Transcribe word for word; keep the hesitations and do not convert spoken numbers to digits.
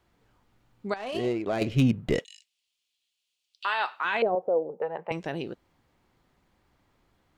Right? Like he did. I I also didn't think that he was